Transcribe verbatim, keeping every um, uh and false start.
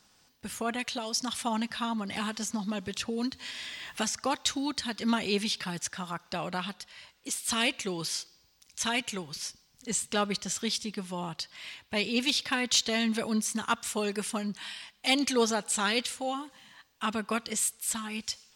bevor der Klaus nach vorne kam, und er hat es nochmal betont, was Gott tut, hat immer Ewigkeitscharakter oder hat, ist zeitlos. Zeitlos ist, glaube ich, das richtige Wort. Bei Ewigkeit stellen wir uns eine Abfolge von endloser Zeit vor, aber Gott ist zeitlos.